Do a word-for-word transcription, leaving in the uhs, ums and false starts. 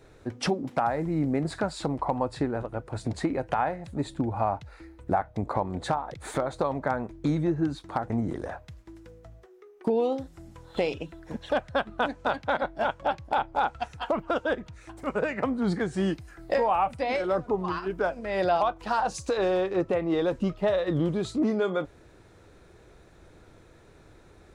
To dejlige mennesker, som kommer til at repræsentere dig, hvis du har lagt en kommentar. Første omgang, evighedsprakaniella. God dag. du, ved ikke, du ved ikke, om du skal sige god aften dag, eller god middag. Eller... Podcast, uh, Daniela, de kan lyttes lige når man...